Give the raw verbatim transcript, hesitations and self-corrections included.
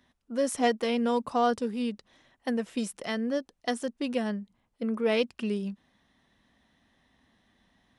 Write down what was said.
This had they no call to heed, and the feast ended as it began, in great glee.